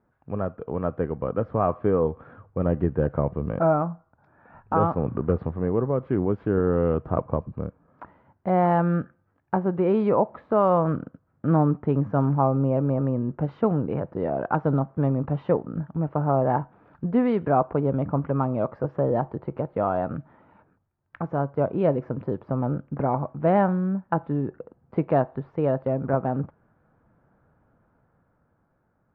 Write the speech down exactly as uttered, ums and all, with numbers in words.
when I th- when I think about it. That's how I feel when I get that compliment. Ja. That's uh, one, the best one for me. What about you? What's your uh, top compliment? Um, alltså det är ju också någonting som har mer med min personlighet att göra. Alltså något med min person. Om jag får höra. Du är ju bra på att ge mig komplimanger också. Och säga att du tycker att jag är en... Alltså att jag är liksom typ som en bra vän. Att du tycker att du ser att jag är en bra vän.